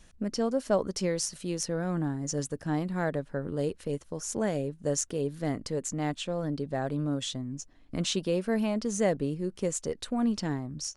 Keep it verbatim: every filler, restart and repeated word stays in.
Matilda felt the tears suffuse her own eyes as the kind heart of her late faithful slave thus gave vent to its natural and devout emotions, and she gave her hand to Zebby, who kissed it twenty times.